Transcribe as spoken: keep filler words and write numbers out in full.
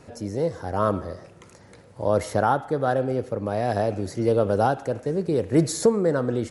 चीज़ें हराम हैं। और शराब के बारे में ये फरमाया है दूसरी जगह वज़ाहत करते हुए कि रिज्सुम मिन अमली